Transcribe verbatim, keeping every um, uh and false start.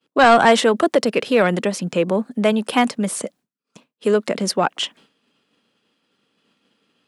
Well, I shall put the ticket here on the dressing table, then you can't miss it. He looked at his watch.